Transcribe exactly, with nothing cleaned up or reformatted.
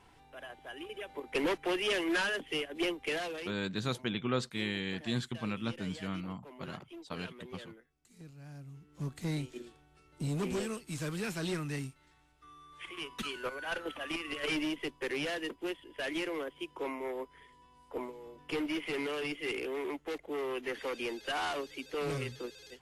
para salir ya porque no podían nada, se habían quedado ahí. Eh, de esas películas que tienes que ponerle atención, ¿no? Para saber qué pasó. Qué raro, ok. Sí. Y no sí. pudieron, y ya salieron de ahí. Sí, sí, lograron salir de ahí, dice, pero ya después salieron así como, como, ¿quién dice, no? Dice, un, un poco desorientados y todo claro. eso.